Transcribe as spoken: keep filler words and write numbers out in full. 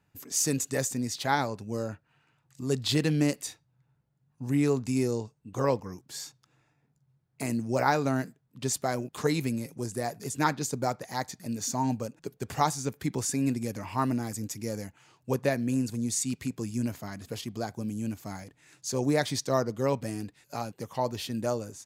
since Destiny's Child were legitimate, real deal girl groups. And what I learned just by craving it was that it's not just about the act and the song, but the, the process of people singing together, harmonizing together, what that means when you see people unified, especially black women unified. So we actually started a girl band. Uh, they're called the Shindellas.